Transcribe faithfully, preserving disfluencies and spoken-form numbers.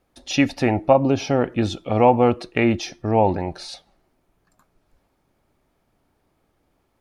Chieftain publisher is Robert H. Rawlings.